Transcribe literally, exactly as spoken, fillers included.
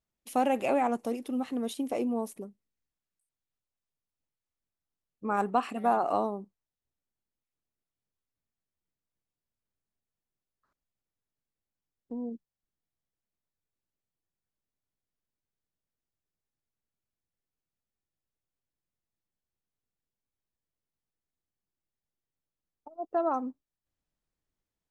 نتفرج قوي على الطريق طول ما احنا ماشيين في اي مواصلة. مع البحر بقى، اه. مم. اه طبعا.